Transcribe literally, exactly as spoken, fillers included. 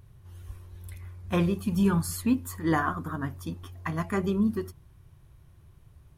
Elle étudie ensuite l'art dramatique à l'Académie de théâtre.